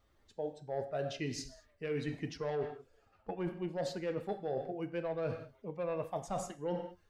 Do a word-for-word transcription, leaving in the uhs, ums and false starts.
spoke to both benches. You know, he was in control. But we've we've lost the game of football. But we've been on a we've been on a fantastic run.